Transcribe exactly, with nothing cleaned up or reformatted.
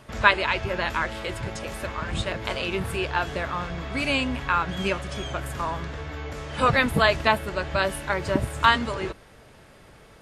by the idea that our kids could take some ownership and agency of their own reading um, and be able to take books home. Programs like Best of Book Bus are just unbelievable.